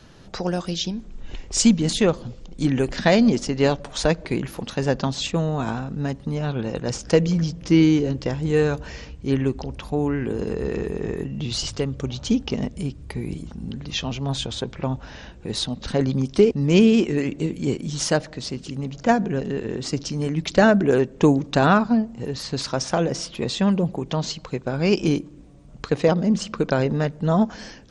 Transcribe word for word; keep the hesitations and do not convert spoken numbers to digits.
pour leur régime? Si, bien sûr. Ils le craignent et c'est d'ailleurs pour ça qu'ils font très attention à maintenir la, la stabilité intérieure et le contrôle euh, du système politique hein, et que les changements sur ce plan euh, sont très limités. Mais euh, ils savent que c'est inévitable, euh, c'est inéluctable, tôt ou tard, euh, ce sera ça la situation, donc autant s'y préparer et préfèrent même s'y préparer maintenant